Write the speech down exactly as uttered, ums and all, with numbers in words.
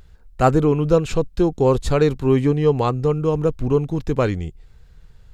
তাদের অনুদান সত্ত্বেও কর ছাড়ের প্রয়োজনীয় মানদণ্ড আমরা পূরণ করতে পারিনি।